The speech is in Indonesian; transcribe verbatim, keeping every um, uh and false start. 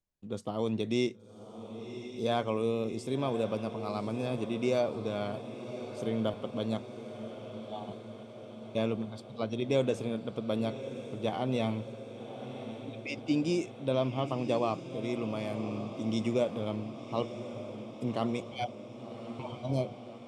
Udah setahun. Jadi ya kalau istri mah udah banyak pengalamannya, jadi dia udah sering dapat banyak ya lumayan expert lah. Jadi dia udah sering dapat banyak kerjaan yang lebih tinggi dalam hal tanggung jawab. Jadi lumayan tinggi juga dalam hal income.